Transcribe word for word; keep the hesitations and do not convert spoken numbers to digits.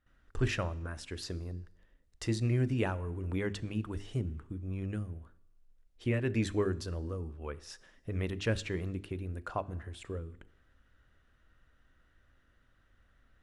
Push on, Master Simeon. 'Tis near the hour when we are to meet with him whom you know. He added these words in a low voice, and made a gesture indicating the Copmanhurst road.